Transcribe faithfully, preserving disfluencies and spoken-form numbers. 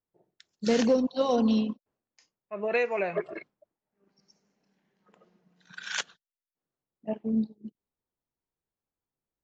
Bergonzoni. Favorevole. Bergonzoni.